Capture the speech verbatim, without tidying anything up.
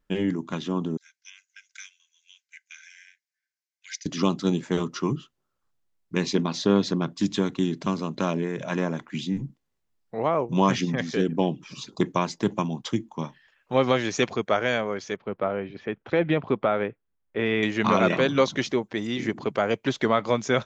eu l'occasion de... J'étais toujours en train de faire autre chose. Ben, c'est ma sœur, c'est ma petite sœur qui de temps en temps allait, allait à la cuisine. Waouh! Moi, je me disais, bon, c'était pas, c'était pas mon truc, quoi. Moi, moi, je sais préparer, hein, ouais, je sais préparer, je sais très bien préparer. Et je me Ah, là, rappelle, lorsque j'étais au pays, je préparais plus que ma grande sœur.